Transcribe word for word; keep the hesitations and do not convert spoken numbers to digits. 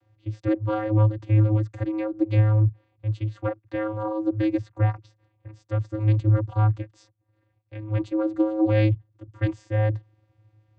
She stood by while the tailor was cutting out the gown, and she swept down all the biggest scraps and stuffed them into her pockets. And when she was going away, the prince said,